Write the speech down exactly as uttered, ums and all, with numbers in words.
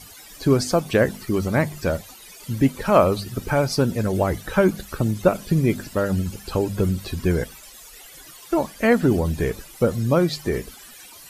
to a subject who was an actor, because the person in a white coat conducting the experiment told them to do it. Not everyone did, but most did.